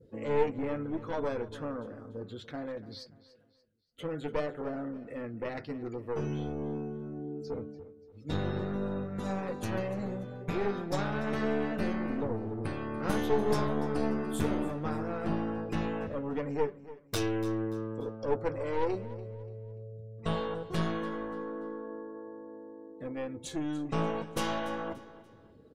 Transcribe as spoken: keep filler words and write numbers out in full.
again, we call that a turnaround. That just kind of just turns it back around and back into the verse. So, midnight train is wide and low. I'm so lonesome, and we're gonna hit open A, and then two,